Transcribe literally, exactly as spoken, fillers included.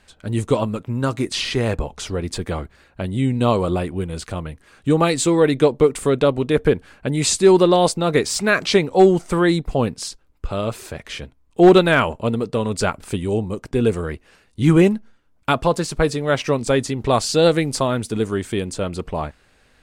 and you've got a McNuggets share box ready to go, and you know a late winner's coming. Your mate's already got booked for a double dipping, and you steal the last nugget, snatching all three points. Perfection. Order now on the McDonald's app for your McDelivery. You in? At participating restaurants, eighteen plus, serving times, delivery fee and terms apply.